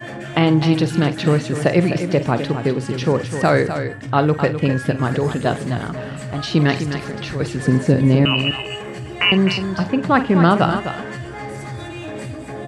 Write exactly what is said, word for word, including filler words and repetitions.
And you just make choices. So every step I took, there was a choice. So I look at things that my daughter does now, and she makes different choices in certain areas. And I think, like your mother,